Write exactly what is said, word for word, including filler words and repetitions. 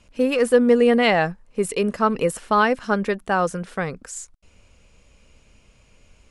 He is a millionaire. His income is five hundred thousand francs.